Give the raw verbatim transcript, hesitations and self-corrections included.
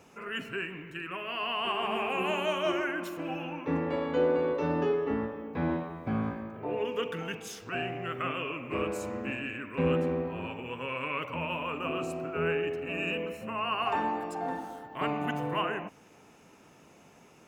Everything delightful, all the glittering helmets mirrored our colors played in fact, and with rhyme